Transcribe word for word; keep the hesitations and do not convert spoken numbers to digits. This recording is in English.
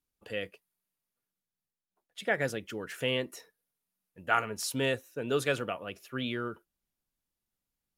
pick. But you got guys like George Fant and Donovan Smith, and those guys are about like three year